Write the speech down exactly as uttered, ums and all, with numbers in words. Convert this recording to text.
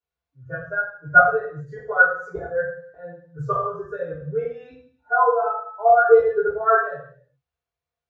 You catch that? The covenant is two parties together, and the psalmist is saying, we held up our end of the bargain.